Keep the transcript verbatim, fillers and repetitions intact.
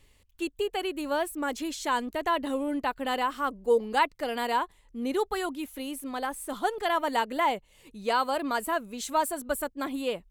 कितीतरी दिवस माझी शांतता ढवळून टाकणारा हा गोंगाट करणारा निरुपयोगी फ्रीज मला सहन करावा लागलाय यावर माझा विश्वासच बसत नाहीये!